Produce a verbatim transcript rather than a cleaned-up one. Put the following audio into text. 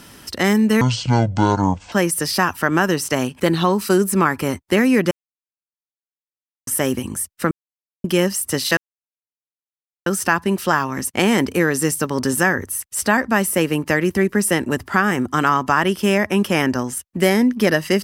And there's no better place to shop for Mother's Day than Whole Foods Market. They're your savings, from gifts to show-stopping flowers and irresistible desserts. Start by saving thirty-three percent with Prime on all body care and candles. Then get a fifty